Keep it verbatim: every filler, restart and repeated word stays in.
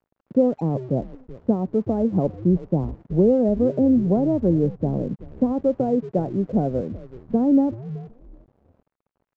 Store outlet. Shopify helps you sell wherever and whatever you're selling. Shopify's got you covered. Sign up